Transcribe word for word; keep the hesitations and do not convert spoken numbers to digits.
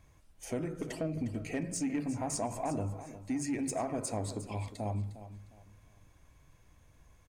Völlig betrunken bekennt sie ihren Hass auf alle, die sie ins Arbeitshaus gebracht haben.